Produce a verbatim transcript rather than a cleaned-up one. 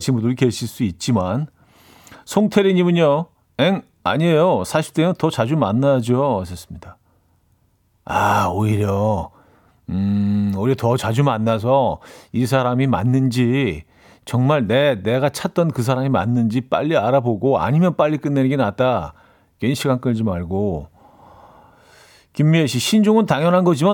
분들이 계실 수 있지만 송태리님은요. 엥 아니에요. 사십 대는 더 자주 만나죠. 하셨습니다. 아 오히려 음 오히려 더 자주 만나서 이 사람이 맞는지 정말 내 내가 찾던 그 사람이 맞는지 빨리 알아보고 아니면 빨리 끝내는 게 낫다. 괜히 시간 끌지 말고. 김미애 씨 신종은 당연한 거지만